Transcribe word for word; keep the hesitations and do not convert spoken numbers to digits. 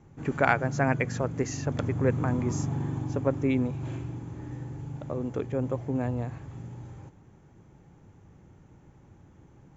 juga akan sangat eksotis seperti kulit manggis seperti ini untuk contoh bunganya.